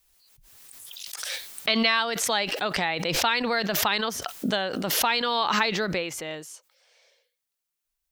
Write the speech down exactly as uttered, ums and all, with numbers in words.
And now it's like, okay, they find where the final, the, the final Hydra base is.